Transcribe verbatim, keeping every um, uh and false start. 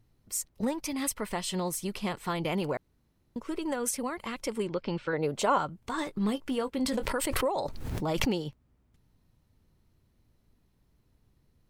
LinkedIn has professionals you can't find anywhere, including those who aren't actively looking for a new job, but might be open to the perfect role, like me.